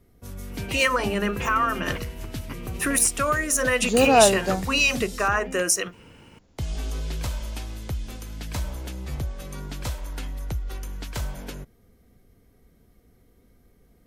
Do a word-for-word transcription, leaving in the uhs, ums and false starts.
healing, and empowerment. Through stories and education, Geralda. we aim to guide those in-